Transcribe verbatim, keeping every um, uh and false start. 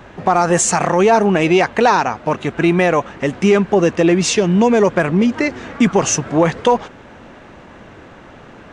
para desarrollar una idea clara, porque primero el tiempo de televisión no me lo permite y por supuesto